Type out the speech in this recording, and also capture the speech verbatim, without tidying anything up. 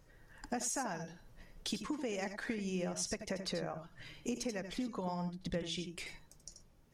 La salle, qui pouvait accueillir spectateurs, était la plus grande de Belgique.